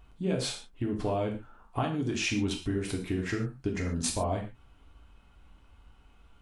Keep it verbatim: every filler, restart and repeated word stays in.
Yes, he replied. I knew that she was Beerster Kircher, the German spy.